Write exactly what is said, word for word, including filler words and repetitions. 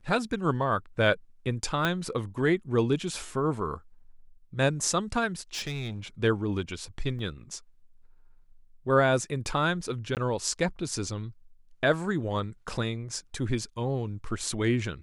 has been remarked that in times of great religious fervor, men sometimes change their religious opinions, whereas in times of general skepticism, everyone clings to his own persuasion.